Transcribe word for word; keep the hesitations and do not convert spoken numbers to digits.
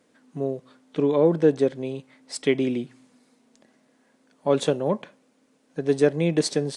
Move throughout the journey steadily. Also note that the journey distance